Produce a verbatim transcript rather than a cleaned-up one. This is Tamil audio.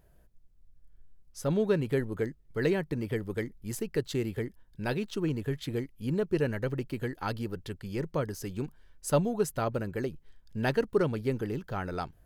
சமூக நிகழ்வுகள், விளையாட்டு நிகழ்வுகள், இசைக் கச்சேரிகள், நகைச்சுவை நிகழ்ச்சிகள், இன்னபிற நடவடிக்கைகள் ஆகியவற்றுக்கு ஏற்பாடு செய்யும் சமூக ஸ்தாபனங்களை நகர்ப்புற மையங்களில் காணலாம்.